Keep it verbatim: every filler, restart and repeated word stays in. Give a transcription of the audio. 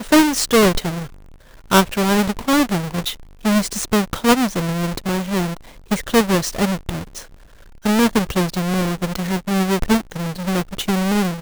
A famous storyteller. After I had acquired language, he used to spill clumsily into my hand his cleverest anecdotes, and nothing pleased him more than to have me repeat them at an opportune moment.